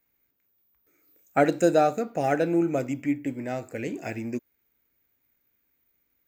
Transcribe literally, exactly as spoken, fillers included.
அடுத்ததாக பாடநூல் மதிப்பீட்டு வினாக்களை அறிந்து